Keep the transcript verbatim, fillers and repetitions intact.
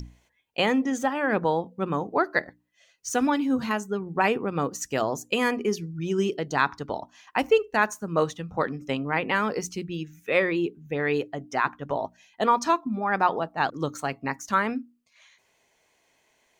and desirable remote worker. Someone who has the right remote skills and is really adaptable. I think that's the most important thing right now, is to be very, very adaptable. And I'll talk more about what that looks like next time.